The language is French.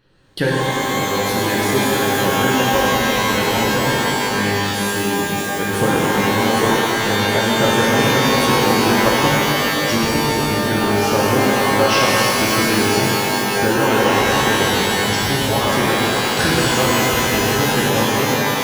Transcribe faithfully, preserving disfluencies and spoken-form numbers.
quatre. Alors, c'est des choses que je parle vraiment pas vraiment, mais c'est des fois le habitat thermique, c'est quand vous êtes partout. Je trouve que le charbon, la chasse de ce délai, d'ailleurs, je trouve moi, c'est très très grave.